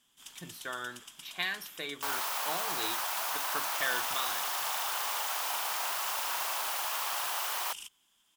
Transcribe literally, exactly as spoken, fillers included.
concerned, chance favors only the prepared mind.